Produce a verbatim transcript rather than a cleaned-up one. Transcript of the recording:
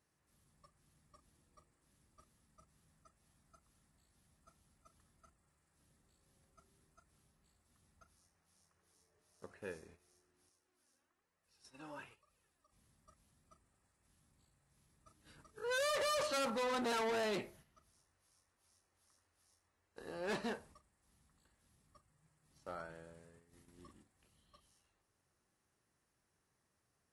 Okay. This is annoying. Stop going that way! Sorry.